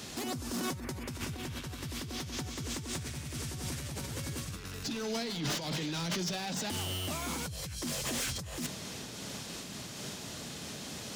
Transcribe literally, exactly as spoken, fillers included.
Your way, you fucking knock his ass out.